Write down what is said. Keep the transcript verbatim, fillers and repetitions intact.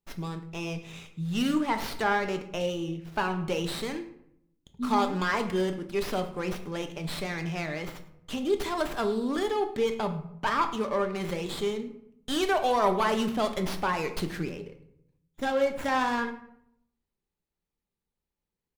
month, and you have started a foundation mm-hmm. called My Good with yourself, Grace Blake, and Sharon Harris. Can you tell us a little bit about your organization, either or, or why you felt inspired to create it? So it's uh,